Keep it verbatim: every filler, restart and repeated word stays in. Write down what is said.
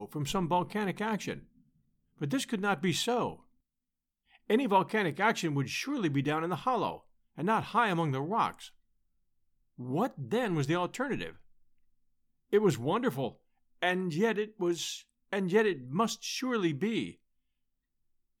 from some volcanic action. But this could not be so. Any volcanic action would surely be down in the hollow, and not high among the rocks. What then was the alternative? It was wonderful, and yet it was, and yet it must surely be.